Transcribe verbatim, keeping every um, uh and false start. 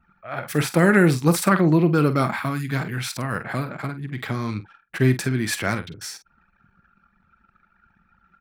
uh, for starters, let's talk a little bit about how you got your start. How how did you become creativity strategist?